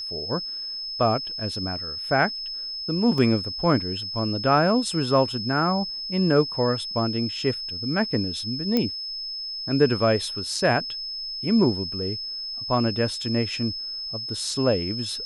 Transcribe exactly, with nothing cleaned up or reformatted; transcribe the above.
for, but, as a matter of fact, the moving of the pointers upon the dials resulted now in no corresponding shift of the mechanism beneath, and the device was set, immovably, upon a destination of the slave's